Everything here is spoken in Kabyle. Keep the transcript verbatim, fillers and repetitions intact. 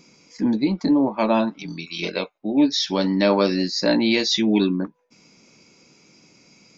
Temdint n Wehran, imi d yal akud s wannaw adelsan i as-iwulmen.